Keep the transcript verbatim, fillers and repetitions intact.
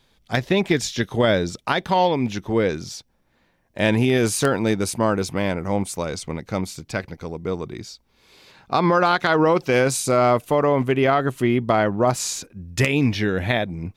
I think it's Jaquez. I call him Jaquiz, and he is certainly the smartest man at Home Slice when it comes to technical abilities. I'm Murdoch. I wrote this. Uh, photo and videography by Russ Danger Haddon.